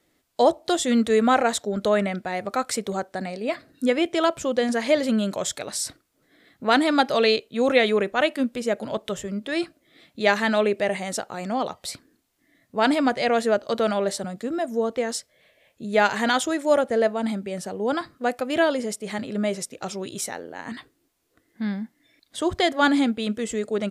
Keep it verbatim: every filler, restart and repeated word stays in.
Otto syntyi marraskuun toinen päivä kaksituhattaneljä ja vietti lapsuutensa Helsingin Koskelassa. Vanhemmat oli juuri ja juuri parikymppisiä, kun Otto syntyi, ja hän oli perheensä ainoa lapsi. Vanhemmat erosivat Oton ollessa noin kymmenvuotias, ja hän asui vuorotellen vanhempiensa luona, vaikka virallisesti hän ilmeisesti asui isällään. Hmm. Suhteet vanhempiin pysyi kuitenkin